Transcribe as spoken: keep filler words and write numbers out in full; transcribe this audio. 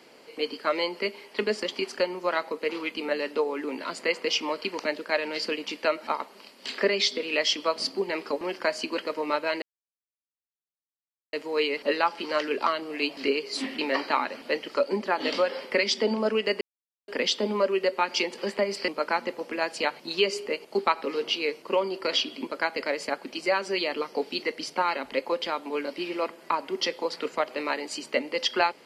medicamente, trebuie să știți că nu vor acoperi ultimele două luni. Asta este și motivul pentru care noi solicităm a creșterile și vă spunem că mult ca sigur că vom avea nevoie la finalul anului de suplimentare. Pentru că, într-adevăr, crește numărul de crește numărul de pacienți. Ăsta este, din păcate, populația este cu patologie cronică și, din păcate, care se acutizează, iar la copii depistarea precoce a îmbolnăvirilor aduce costuri foarte mari în sistem. Deci, clar,